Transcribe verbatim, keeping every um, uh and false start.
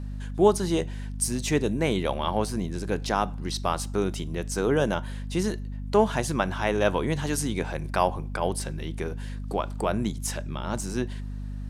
不过这些职缺的内容啊，或是你的这个 job responsibility， 你的责任啊，其实都还是蛮 high level， 因为它就是一个很高很高层的一个管管理层嘛，它只是